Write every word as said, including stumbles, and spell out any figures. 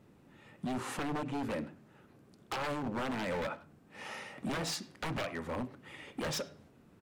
You finally gave in. I run Iowa. Yes, I bought your vote. Yes,